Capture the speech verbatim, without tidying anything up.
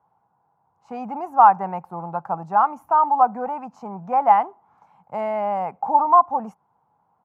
şehidimiz var demek zorunda kalacağım. İstanbul'a görev için gelen e, koruma polisi